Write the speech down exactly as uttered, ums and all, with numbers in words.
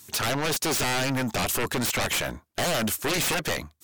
timeless design and thoughtful construction, and free shipping.